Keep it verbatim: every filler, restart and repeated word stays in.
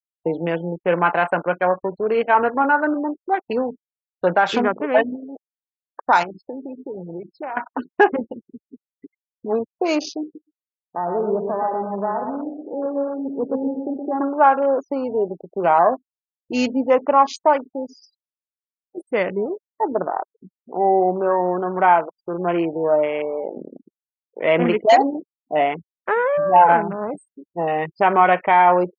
Tens mesmo de ter uma atração por aquela cultura e realmente não há nada no mundo como aquilo. Portanto, acho que faz sentido, muito já. Muito fixe. Ah, eu ia falar em mudar, mas uh, eu tenho que tentar mudar a saída de Portugal e dizer cross-status. Sério? É verdade. O meu namorado, o seu marido, é, é americano. É. Ah, já, nice. é. Já mora cá há oito